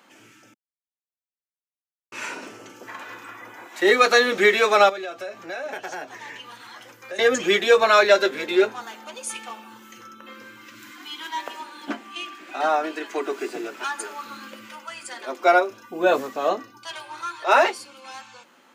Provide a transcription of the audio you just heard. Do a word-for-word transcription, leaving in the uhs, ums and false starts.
ठीक बताइए मैं वीडियो बनावे जाता है ना तनी अभी वीडियो बनावे जाता है वीडियो हां अभी तेरी फोटो खींच ले अब कराओ हुआ बताओ हां